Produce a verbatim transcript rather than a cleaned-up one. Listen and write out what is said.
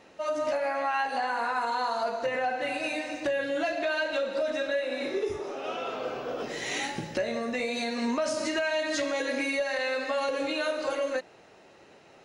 वाला तेरा दीन ते लगा जो कुछ नहीं तैनू दीन मस्जिद च मिल गया है मौलवियों को